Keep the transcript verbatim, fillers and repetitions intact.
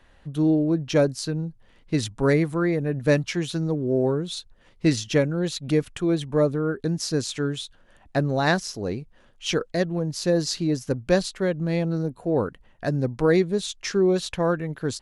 duel with Judson, his bravery and adventures in the wars, his generous gift to his brother and sisters, and lastly, Sir Edwin says he is the best read man in the court, and the bravest, truest heart in Christendom.